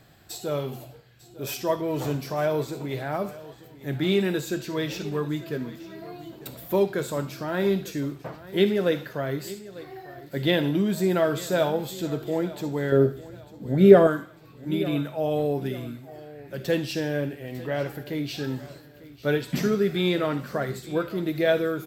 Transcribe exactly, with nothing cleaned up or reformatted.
of the struggles and trials that we have, and being in a situation where we can focus on trying to emulate Christ, again, losing ourselves to the point to where we aren't needing all the attention and gratification, but it's truly being on Christ, working together